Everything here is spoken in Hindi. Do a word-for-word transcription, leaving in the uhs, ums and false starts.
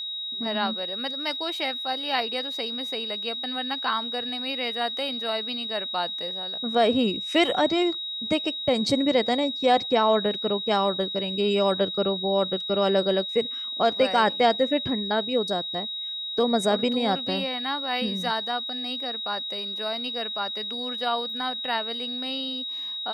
हम्म। बराबर है। मतलब मेरे को शेफ वाली आइडिया तो सही में सही लगी, अपन वरना काम करने में ही रह जाते, एंजॉय भी नहीं कर पाते साला। वही फिर अरे देख एक टेंशन भी रहता है ना कि यार क्या ऑर्डर करो, क्या ऑर्डर करेंगे, ये ऑर्डर करो वो ऑर्डर करो अलग अलग फिर। और देख आते वही। आते फिर ठंडा भी हो जाता है तो मजा और भी नहीं दूर आता भी है। है ना भाई, हम्म। ज्यादा अपन नहीं कर पाते, एंजॉय नहीं कर पाते, दूर जाओ उतना ट्रैवलिंग में ही